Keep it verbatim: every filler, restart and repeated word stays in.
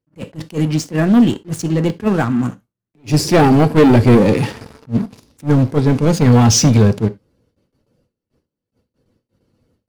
perché registreranno lì la sigla del programma. Registriamo quella che fino a un po' di tempo fa si chiamava sigla del programma.